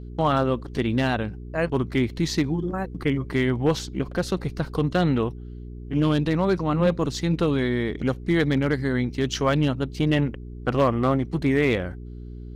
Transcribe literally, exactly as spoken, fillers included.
a adoctrinar, porque estoy segura que lo que vos, los casos que estás contando, el noventa y nueve coma nueve por ciento de los pibes menores de veintiocho años no tienen, perdón, no, ni puta idea.